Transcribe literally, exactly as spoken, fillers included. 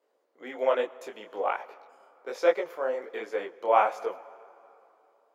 We want it to be black. The second frame is a blast of